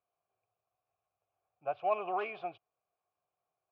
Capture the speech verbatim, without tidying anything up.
That's one of the reasons